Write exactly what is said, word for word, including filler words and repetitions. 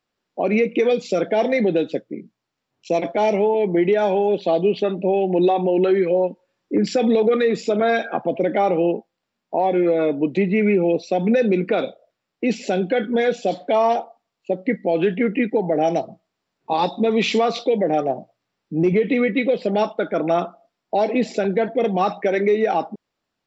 और ये केवल सरकार नहीं बदल सकती। सरकार हो, मीडिया हो, साधु संत हो, मुल्ला मौलवी हो, इन सब लोगों ने इस समय, पत्रकार हो और बुद्धिजीवी हो, सबने मिलकर इस संकट में सबका सबकी पॉजिटिविटी को बढ़ाना, आत्मविश्वास को बढ़ाना, निगेटिविटी को समाप्त करना और इस संकट पर मात करेंगे, ये आत्म